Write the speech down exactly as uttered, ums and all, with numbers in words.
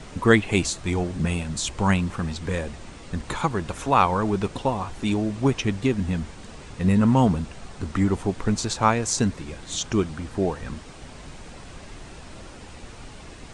In great haste the old man sprang from his bed, and covered the flower with the cloth the old witch had given him, and in a moment the beautiful Princess Hyacinthia stood before him.